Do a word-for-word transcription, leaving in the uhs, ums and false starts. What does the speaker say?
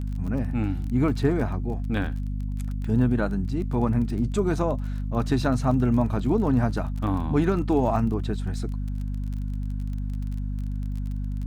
때문에 음. 이걸 제외하고 네. 변협이라든지 법원행정 이쪽에서 어, 제시한 사람들만 가지고 논의하자. 어. 뭐 이런 또 안도 제출했었고.